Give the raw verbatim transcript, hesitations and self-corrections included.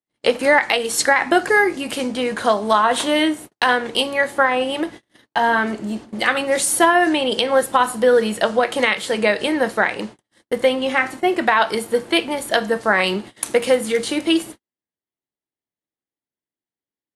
If you're a scrapbooker, you can do collages um, in your frame. Um, you, I mean, there's so many endless possibilities of what can actually go in the frame. The thing you have to think about is the thickness of the frame, because your two-piece